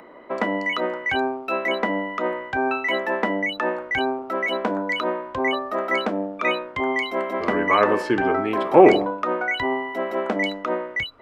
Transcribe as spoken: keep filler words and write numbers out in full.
The revival seems of need. Oh!